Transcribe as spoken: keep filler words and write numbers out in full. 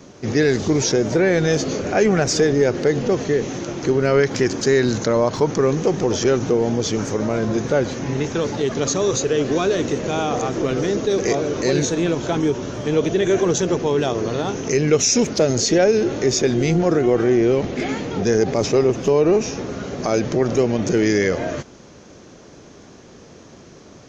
Tiene el cruce de trenes, hay una serie de aspectos que, que una vez que esté el trabajo pronto, por cierto, vamos a informar en detalle. Ministro, ¿el trazado será igual al que está actualmente? Eh, ¿Cuáles el, serían los cambios en lo que tiene que ver con los centros poblados, verdad? En lo sustancial es el mismo recorrido desde Paso de los Toros al puerto de Montevideo.